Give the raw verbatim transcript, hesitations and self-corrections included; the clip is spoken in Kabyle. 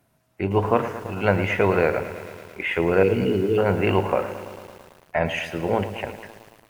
Iluxeṛt llan d icawraren, icawraren uzuren d iluxeṛt, annect bɣun kkant.